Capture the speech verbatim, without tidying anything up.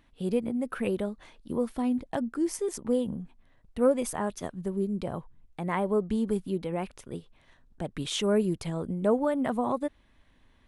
Hidden in the cradle, you will find a goose's wing. Throw this out of the window, and I will be with you directly. But be sure you tell no one of all the